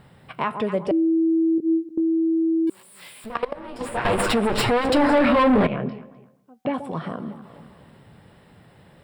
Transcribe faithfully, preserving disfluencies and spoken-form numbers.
After the death, Naomi decides to return to her homeland of Bethlehem.